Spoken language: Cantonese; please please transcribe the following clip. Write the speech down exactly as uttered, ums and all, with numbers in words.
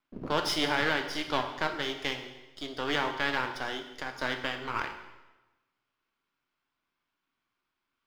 嗰次喺荔枝角吉利徑見到有雞蛋仔格仔餅賣。